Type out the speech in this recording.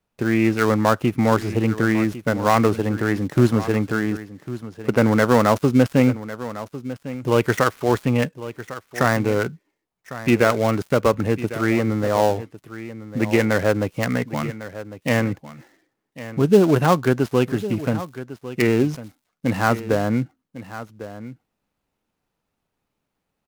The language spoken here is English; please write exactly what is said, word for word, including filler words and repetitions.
threes, or when Markieff Morris is hitting threes, then Rondo's hitting threes, and Kuzma's hitting threes. But then when everyone else is missing, when everyone else is missing, the Lakers start forcing it, the Lakers start trying to be that one to step up and hit the three, and then they all they get in their head and they can't make one. And with it, with how good this Lakers defense is and has been and has been.